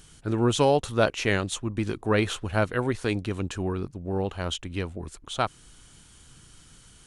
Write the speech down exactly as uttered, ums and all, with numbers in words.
And the result of that chance would be that Grace would have everything given to her that the world has to give worth accepting.